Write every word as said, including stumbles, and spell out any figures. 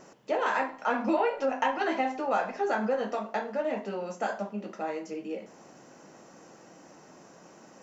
ya lah I'm I'm going to I'm gonna have to what because I'm gonna talk I'm gonna have to start talking to clients already eh